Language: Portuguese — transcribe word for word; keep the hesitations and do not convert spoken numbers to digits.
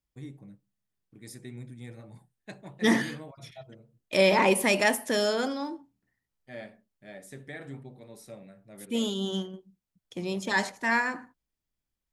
rico, né? Porque você tem muito dinheiro na mão. Mas o dinheiro não vale nada, né? É, aí sai gastando. É, é, você perde um pouco a noção, né? Na verdade. Sim. Que a gente acha que tá.